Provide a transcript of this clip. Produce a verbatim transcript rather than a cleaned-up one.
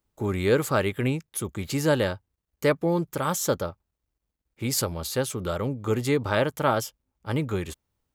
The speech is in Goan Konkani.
कुरियर फारीकणी चुकीची जाल्या तें पळोवन त्रास जाता. ही समस्या सुदारूंक गरजेभायर त्रास आनी गैरसोय